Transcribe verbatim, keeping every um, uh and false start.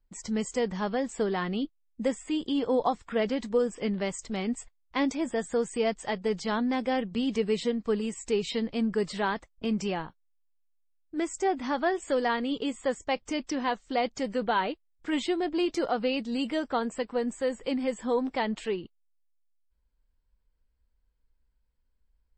Mister Dhaval Solani, the C E O of Creditbulls Investments, and his associates at the Jamnagar B Division Police Station in Gujarat, India. Mister Dhaval Solani is suspected to have fled to Dubai, presumably to evade legal consequences in his home country.